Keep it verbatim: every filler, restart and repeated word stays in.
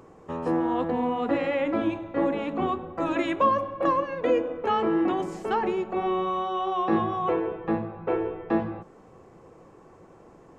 そこでにっこりこっくりばったんびったんどっさりこ